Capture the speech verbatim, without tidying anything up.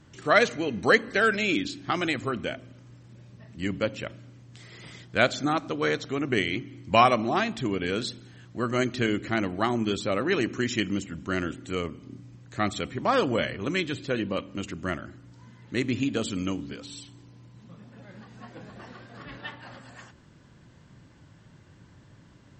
Christ will break their knees. How many have heard that? You betcha. That's not the way it's going to be. Bottom line to it is, we're going to kind of round this out. I really appreciate Mister Brenner's uh, concept here. By the way, let me just tell you about Mister Brenner. Maybe he doesn't know this.